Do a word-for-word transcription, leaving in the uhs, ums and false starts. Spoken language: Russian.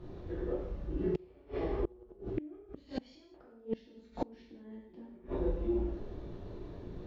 Ну, совсем, конечно, скучно это.